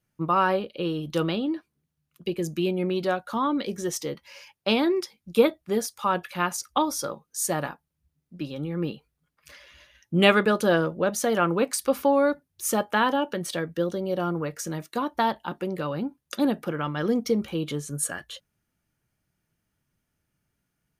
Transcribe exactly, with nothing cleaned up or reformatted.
buy a domain because be in your me dot com existed, and get this podcast also set up, Be In Your Me. Never built a website on Wix before, set that up and start building it on Wix. And I've got that up and going, and I've put it on my LinkedIn pages and such.